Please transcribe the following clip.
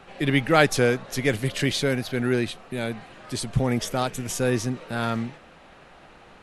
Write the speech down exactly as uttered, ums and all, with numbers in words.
It'd be great to, to get a victory soon. It's been a really you know disappointing start to the season. Um,